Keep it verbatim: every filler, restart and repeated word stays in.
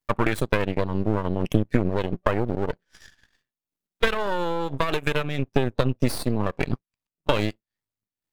capoli esoteriche non durano molto di più, magari un paio d'ore, però vale veramente tantissimo la pena. Poi